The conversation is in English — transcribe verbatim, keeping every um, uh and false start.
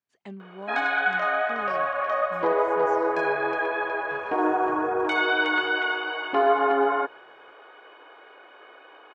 and what and who makes us